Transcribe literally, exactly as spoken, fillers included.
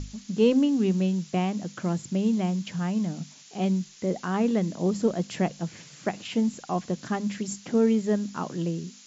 Gaming remained banned across mainland China, and the island also attracts a fraction of the country's tourism outlay.